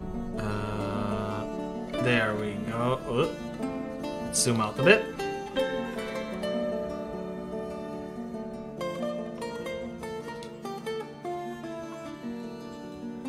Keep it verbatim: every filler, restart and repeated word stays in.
Uh, there we go. Oh, zoom out a bit.